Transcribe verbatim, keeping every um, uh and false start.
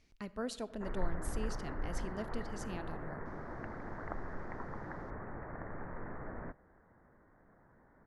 I burst open the door and seized him as he lifted his hand on her.